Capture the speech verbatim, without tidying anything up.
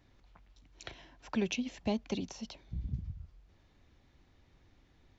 включить в пять тридцать